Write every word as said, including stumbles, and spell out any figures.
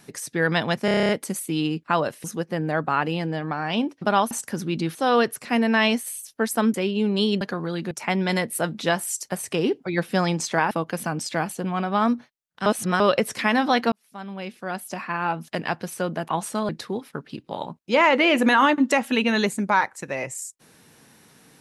experiment with it to see how it feels within their body and their mind, but also because we do flow, it's kind of nice for some day you need like a really good ten minutes of just escape, or you're feeling stress, focus on stress in one of them. So it's kind of like a fun way for us to have an episode that's also a tool for people. Yeah, it is. I mean, I'm definitely going to listen back to this.